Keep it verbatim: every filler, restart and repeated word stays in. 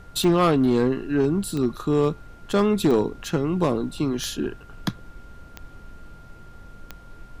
辛二年，壬子科张九成榜进士。